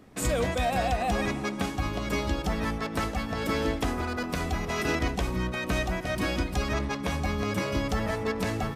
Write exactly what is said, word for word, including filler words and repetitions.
Seu pé.